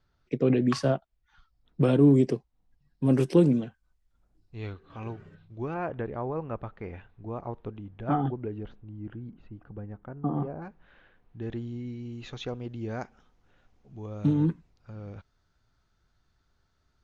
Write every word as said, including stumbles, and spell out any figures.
kita udah bisa baru gitu. Menurut lo gimana? Ya kalau gue dari awal nggak pakai ya, gue autodidak, Ah, gue belajar sendiri sih kebanyakan ah, ya dari sosial media buat mm, eh,